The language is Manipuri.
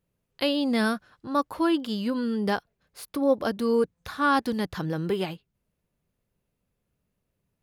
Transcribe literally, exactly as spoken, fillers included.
ꯑꯩꯅ ꯃꯈꯣꯏꯒꯤ ꯌꯨꯝꯗ ꯁ꯭ꯇꯣꯕ ꯑꯗꯨ ꯊꯥꯗꯨꯅ ꯊꯝꯂꯝꯕ ꯌꯥꯏ꯫